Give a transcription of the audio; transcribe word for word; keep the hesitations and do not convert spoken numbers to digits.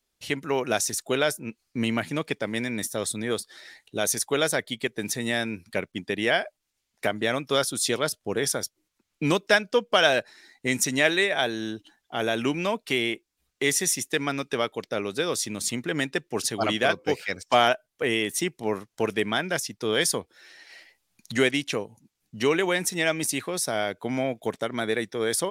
ejemplo, las escuelas, me imagino que también en Estados Unidos, las escuelas aquí que te enseñan carpintería cambiaron todas sus sierras por esas. No tanto para enseñarle al, al alumno que ese sistema no te va a cortar los dedos, sino simplemente por seguridad, para por, para, eh, sí, por, por demandas y todo eso. Yo he dicho, yo le voy a enseñar a mis hijos a cómo cortar madera y todo eso,